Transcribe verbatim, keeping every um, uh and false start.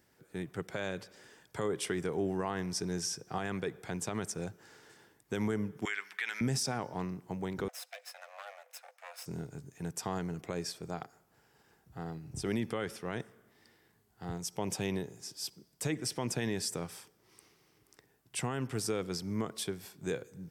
he prepared poetry that all rhymes in his iambic pentameter, then we're, we're going to miss out on, on when God speaks in a moment to a person, in a time and a place for that. Um, so we need both, right? And spontaneous, take the spontaneous stuff. Try and preserve as much of the